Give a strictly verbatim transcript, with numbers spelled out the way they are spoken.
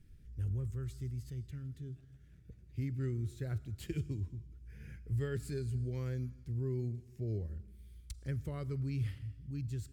Now, what verse did he say turn to? Hebrews chapter two, verses one through four. And Father, we we just